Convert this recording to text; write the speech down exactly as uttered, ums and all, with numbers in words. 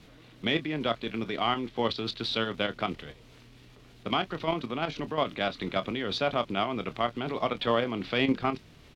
may be inducted into the armed forces to serve their country. The microphones of the National Broadcasting Company are set up now in the Departmental Auditorium and famed con-